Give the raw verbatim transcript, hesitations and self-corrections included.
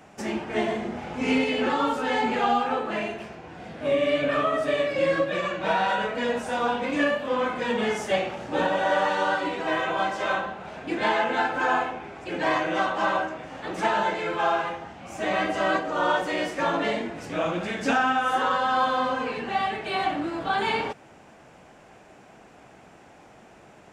He knows when you're awake. He knows if you've been bad or good, so be good for goodness sake. Well, you better watch out. You better not cry. You better not pout. I'm telling you why. Santa Claus is coming. He's coming to town. So you better get a move on it.